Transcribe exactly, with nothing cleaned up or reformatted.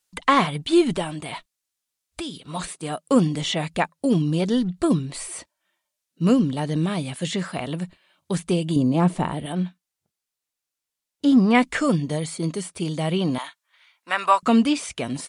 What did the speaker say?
Erbjudande. Det måste jag undersöka omedelbums, mumlade Maja för sig själv och steg in i affären. Inga kunder syntes till där inne, men bakom disken